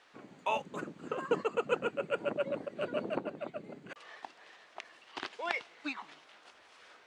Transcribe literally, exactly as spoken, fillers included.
Oh! Uy! Uy!